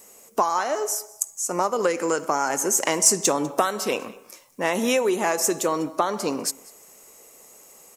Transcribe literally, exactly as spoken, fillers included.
Buyers, some other legal advisors, and Sir John Bunting. Now here we have Sir John Bunting's